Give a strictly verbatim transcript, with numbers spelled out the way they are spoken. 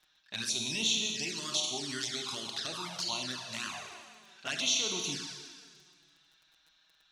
And it's an initiative they launched four years ago called Covering Climate Now. And I just shared with you